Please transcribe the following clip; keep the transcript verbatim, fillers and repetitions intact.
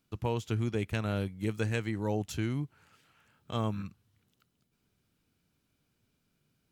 as opposed to who they kind of give the heavy role to. Um,